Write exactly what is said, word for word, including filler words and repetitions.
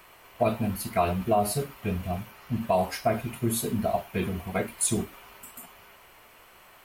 Ordnen Sie Gallenblase, Blinddarm und Bauchspeicheldrüse in der Abbildung korrekt zu.